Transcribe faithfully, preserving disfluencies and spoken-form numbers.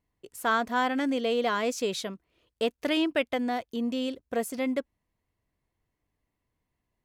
സാധാരണ നിലയിലായശേഷം എത്രയും പെട്ടെന്ന് ഇന്ത്യയിൽ പ്രസിഡന്റ്